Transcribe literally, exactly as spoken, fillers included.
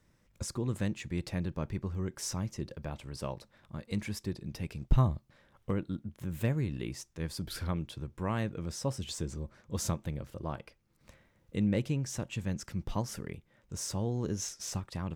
A school event should be attended by people who are excited about a result, are interested in taking part, or at the very least they have succumbed to the bribe of a sausage sizzle or something of the like. In making such events compulsory, the soul is sucked out